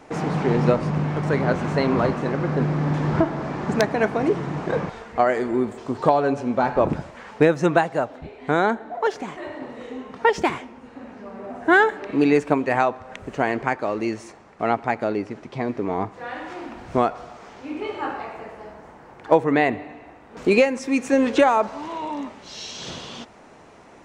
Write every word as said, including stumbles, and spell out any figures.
Christmas tree and stuff. Looks like it has the same lights and everything. Isn't that kind of funny? Alright, we've, we've called in some backup. We have some backup. Huh? What's that? What's that? Huh? Amelia's come to help to try and pack all these. Or not pack all these, you have to count them all. What? You did have excess. Oh, for men. You getting sweets in the job?